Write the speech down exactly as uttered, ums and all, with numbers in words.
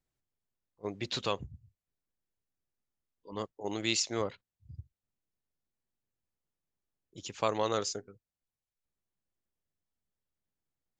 Onu bir tutam. Ona, onun bir ismi var. İki parmağın arasına kadar.